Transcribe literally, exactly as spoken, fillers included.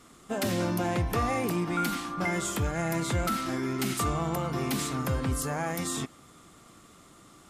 My baby, my treasure， 爱与理做我理想和你在一起。